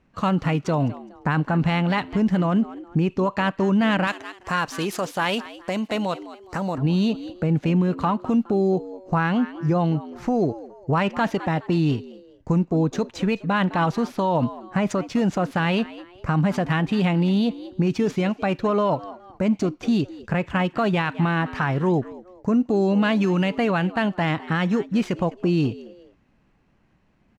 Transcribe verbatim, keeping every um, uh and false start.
คอนไทจงตามกำแพงและพื้นถนนมีตัวการ์ตูนน่ารักภาพสีสดใสเต็มไปหมดทั้งหมดนี้เป็นฝีมือของคุณปู่หวังยงฟู่วัยเก้าสิบแปดปีคุณปู่ชุบชีวิตบ้านเก่าทรุดโทรมให้สดชื่นสดใสทำให้สถานที่แห่งนี้มีชื่อเสียงไปทั่วโลกเป็นจุดที่ใครๆก็อยากมาถ่ายรูปคุณปู่มาอยู่ในไต้หวันตั้งแต่อายุยี่สิบหกปี